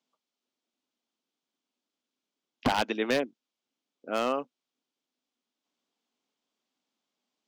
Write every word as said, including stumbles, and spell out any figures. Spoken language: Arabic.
بتاع عادل امام. اه